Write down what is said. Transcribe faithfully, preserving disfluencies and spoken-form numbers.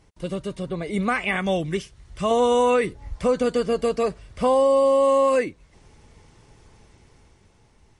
Thôi thôi thôi thôi mày im mãi à mồm đi. Thôi, thôi thôi thôi thôi thôi thôi.